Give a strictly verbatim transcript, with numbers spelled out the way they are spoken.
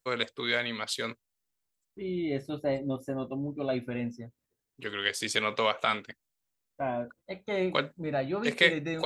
del estudio de animación. Sí, eso se, no, se notó mucho la diferencia. Yo creo que sí se notó bastante. O sea, es que, ¿Cuál, mira, yo vi es que, que desde,